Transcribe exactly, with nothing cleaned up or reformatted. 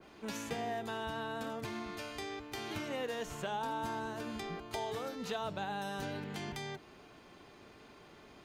Sevmem yine de sen olunca ben